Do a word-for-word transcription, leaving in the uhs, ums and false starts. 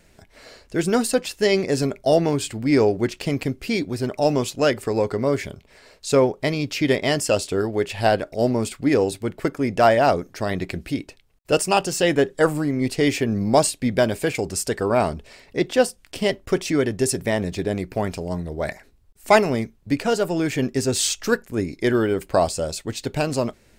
There's no such thing as an almost wheel which can compete with an almost leg for locomotion, so any cheetah ancestor which had almost wheels would quickly die out trying to compete. That's not to say that every mutation must be beneficial to stick around, it just can't put you at a disadvantage at any point along the way. Finally, because evolution is a strictly iterative process which depends on